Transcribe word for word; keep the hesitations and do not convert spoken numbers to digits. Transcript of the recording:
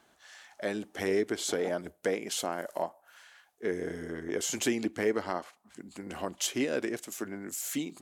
alle pabesagerne bag sig, og øh, jeg synes egentlig, Pape har håndteret det efterfølgende fint